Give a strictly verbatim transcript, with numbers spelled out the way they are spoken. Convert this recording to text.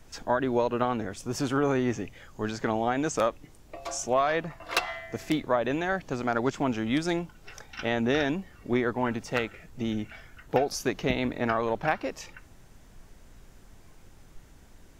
It's already welded on there, so this is really easy. We're just going to line this up, slide the feet right in there, doesn't matter which ones you're using, and then we are going to take the bolts that came in our little packet,